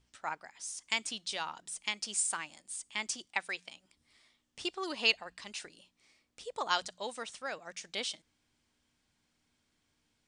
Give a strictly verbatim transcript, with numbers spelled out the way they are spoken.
anti-progress, anti-jobs, anti-science, anti-everything. People who hate our country. People out to overthrow our tradition.